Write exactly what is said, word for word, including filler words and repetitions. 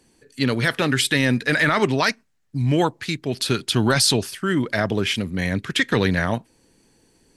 you know, we have to understand, and, and I would like more people to, to wrestle through Abolition of Man, particularly now.